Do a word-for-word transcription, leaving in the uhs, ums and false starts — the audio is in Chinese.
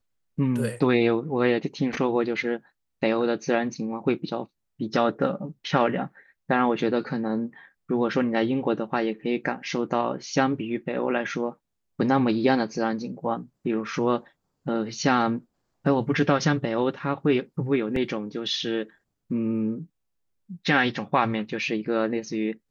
嗯，对，对，我也听说过，就是北欧的自然景观会比较比较的漂亮。当然，我觉得可能如果说你在英国的话，也可以感受到相比于北欧来说不那么一样的自然景观。比如说，呃，像，哎，我不知道像北欧它会会不会有那种就是，嗯，这样一种画面，就是一个类似于